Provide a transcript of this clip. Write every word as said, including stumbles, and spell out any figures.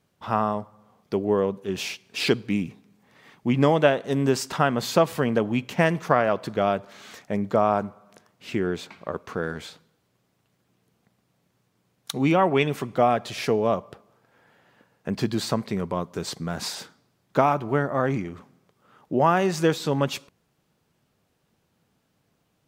how the world is should be. We know that in this time of suffering that we can cry out to God, and God hears our prayers. We are waiting for God to show up and to do something about this mess. God, where are you? Why is there so much